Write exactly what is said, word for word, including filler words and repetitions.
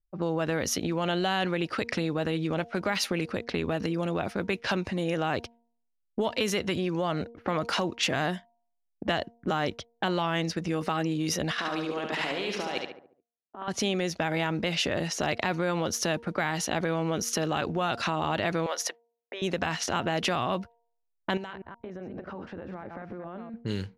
whether it's that you want to learn really quickly, whether you want to progress really quickly, whether you want to work for a big company, like what is it that you want from a culture that like aligns with your values and how you want to behave? Like our team is very ambitious. Like everyone wants to progress. Everyone wants to like work hard. Everyone wants to be the best at their job. And that isn't the culture that's right for everyone. Mm.